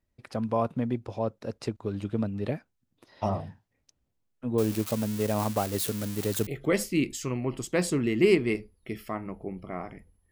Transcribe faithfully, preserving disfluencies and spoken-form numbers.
एक चंपावत में भी बहुत अच्छे गोलजू के मंदिर है। Ah. गोलजू का मंदिर है, वहाँ बालेश्वर मंदिर है जो। E questi sono molto spesso le leve che fanno comprare.